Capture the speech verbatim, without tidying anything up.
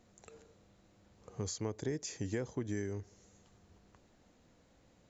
смотреть я худею